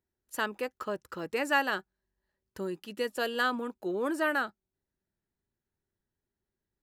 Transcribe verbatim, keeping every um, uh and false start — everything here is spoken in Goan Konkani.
सामकें खतखतें जालां, थंय कितें चल्लां म्हूण कोण जाणा.